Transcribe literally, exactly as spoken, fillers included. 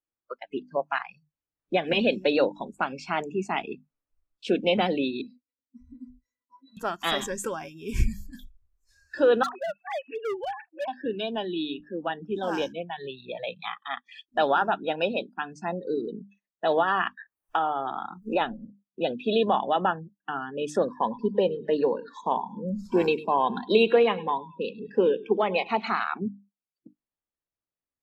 ปกติทั่วไปยังไม่เห็นประโยชน์ของฟังก์ชันที่ใส่ชุดเนตรนารีแบบใส่สวยๆอย่างงี้คือนอกจากใส่ไม่รู้ว่าเนี่ยคือเนตรนารีคือวันที่เราเรียนเนตรนารีอะไรเงี้ยอ่ะแต่ว่าแบบยังไม่เห็นฟังก์ชันอื่นแต่ว่าเอ่ออย่างอย่างที่ลี่บอกว่าบางอ่าในส่วนของที่เป็นประโยชน์ของยูนิฟอร์มอ่ะลี่ก็ยังมองเห็นคือทุกวันเนี้ยถ้าถาม